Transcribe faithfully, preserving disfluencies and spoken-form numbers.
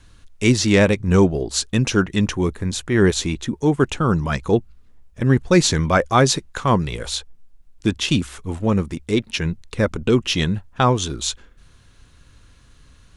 Asiatic nobles entered into a conspiracy to overturn Michael and replace him by Isaac Comnenus, the chief of one of the ancient Cappadocian houses.